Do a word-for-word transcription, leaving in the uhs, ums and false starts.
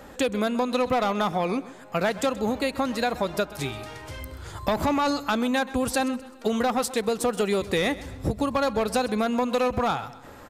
বিমানবন্দৰৰ পৰা ৰাওনা হ'ল ৰাজ্যৰ বহুকেইখন জিলাৰ হজযাত্ৰী। অসম আল আমিনা টুৰছ এণ্ড উমৰাহ ট্ৰেভেলছৰ জৰিয়তে শুকুৰবাৰে বৰঝাৰ বিমানবন্দৰৰ পৰা